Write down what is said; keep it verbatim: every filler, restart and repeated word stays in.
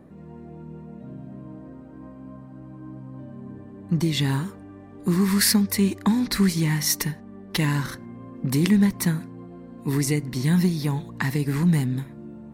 Déjà, vous vous sentez enthousiaste car, dès le matin, vous êtes bienveillant avec vous-même.